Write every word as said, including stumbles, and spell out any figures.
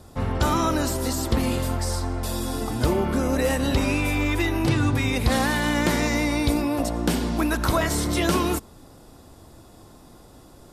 Honesty speaks. I'm no good at leaving you behind when the questions